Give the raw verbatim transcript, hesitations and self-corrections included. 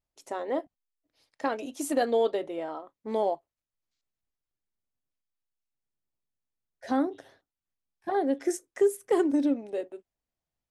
İki tane. Kanka ikisi de no dedi ya. No. Kanka. Kanka kız kıskanırım dedi.